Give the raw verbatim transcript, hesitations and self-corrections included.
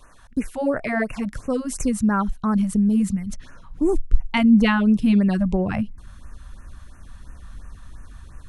Before Eric had closed his mouth on his amazement, whoop, and down came another boy.